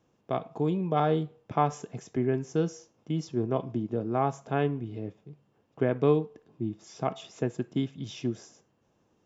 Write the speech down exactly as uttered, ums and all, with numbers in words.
but going by past experiences this will not be the last time we have grappled with such sensitive issues